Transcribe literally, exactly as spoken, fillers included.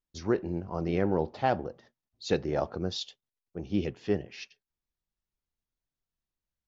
is written on the emerald tablet," said the alchemist, when he had finished.